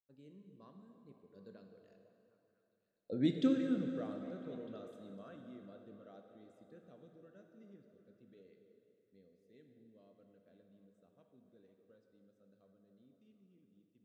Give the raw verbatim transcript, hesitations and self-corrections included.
වික්ටෝරියානු ප්‍රාන්ත corona සීමා ඊයේ මධ්‍යම රාත්‍රියේ සිට තවදුරටත් ලිහිල් කොට තිබේ. මේ ඔස්සේ මුහුණු ආවරණ පැළඳීම සහ පුද්ගල එක්රැස් වීම සඳහා වන නීති ලිහිල් වී තිබේ.